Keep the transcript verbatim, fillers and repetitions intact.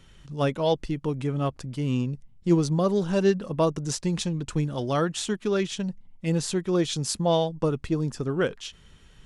Like all people given up to gain, he was muddle-headed about the distinction between a large circulation and a circulation small but appealing to the rich.